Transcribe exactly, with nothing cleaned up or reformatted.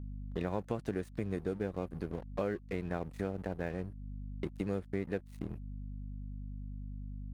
Il remporte le sprint de Doberhoff devant Hall, Einar Bjørndalen et Timofey Lopšin.